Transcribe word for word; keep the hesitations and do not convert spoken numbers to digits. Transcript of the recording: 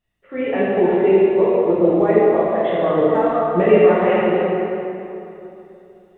Pre and post Facebook with a wide cross-section of our locale. Many of our highest